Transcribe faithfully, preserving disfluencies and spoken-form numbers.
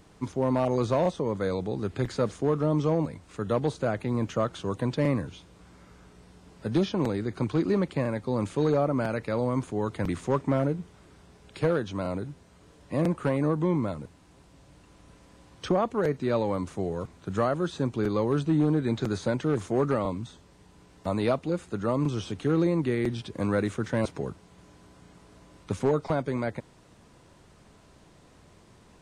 M four model is also available that picks up four drums only for double stacking in trucks or containers. Additionally, the completely mechanical and fully automatic L O M four can be fork mounted, carriage mounted, and crane or boom mounted. To operate the L O M four, the driver simply lowers the unit into the center of four drums. On the uplift, the drums are securely engaged and ready for transport. The four clamping mechanism